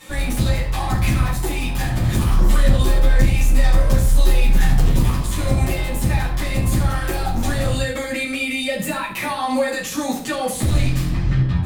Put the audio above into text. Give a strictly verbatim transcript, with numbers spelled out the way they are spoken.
Where the truth don't sleep.